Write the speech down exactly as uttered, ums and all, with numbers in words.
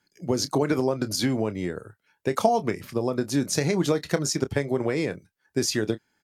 was going to the London Zoo one year. They called me from the London Zoo and say, hey, would you like to come and see the penguin weigh-in this year? They're